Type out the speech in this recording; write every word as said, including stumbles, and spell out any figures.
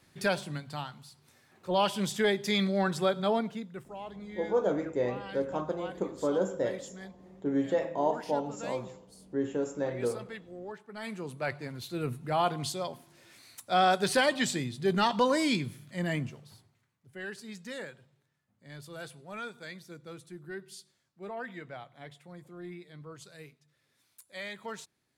New Testament times. Colossians two eighteen warns, let no one keep defrauding you. Over the weekend, the company took further steps to reject all forms of racial slander. Some people were worshiping angels back then instead of God himself. Uh, the Sadducees did not believe in angels. The Pharisees did. And so that's one of the things that those two groups would argue about, Acts twenty-three and verse eight. And of course,